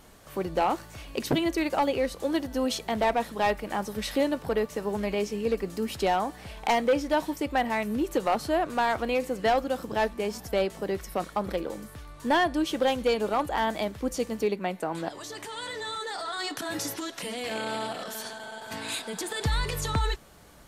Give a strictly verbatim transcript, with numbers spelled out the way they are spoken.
voor de dag. Ik spring natuurlijk allereerst onder de douche en daarbij gebruik ik een aantal verschillende producten, waaronder deze heerlijke douchegel. En deze dag hoefde ik mijn haar niet te wassen, maar wanneer ik dat wel doe, dan gebruik ik deze twee producten van Andrelon. Na het douchen breng ik deodorant aan en poets ik natuurlijk mijn tanden.